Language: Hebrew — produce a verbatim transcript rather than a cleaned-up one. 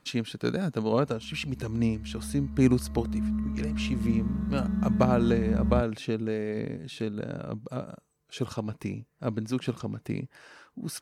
אנשים שאתה יודע, אתה רואה את האנשים שמתאמנים, שעושים פעילות ספורטיבית, בגיל להם שבעים, הבעל, הבעל של, של, של חמתי, הבן זוג של חמתי, הוא